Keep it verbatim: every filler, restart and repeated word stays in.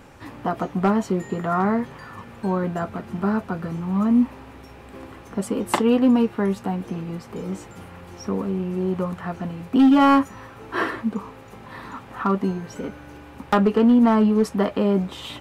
Dapat ba circular? Or dapat ba pa ganun? Kasi it's really my first time to use this. So, I really don't have an idea how to use it. Sabi kanina, use the edge